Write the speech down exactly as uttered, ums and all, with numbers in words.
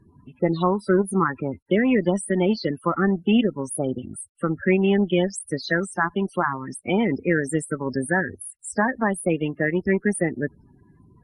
and Whole Foods Market. They're your destination for unbeatable savings, from premium gifts to show-stopping flowers and irresistible desserts. Start by saving thirty-three percent with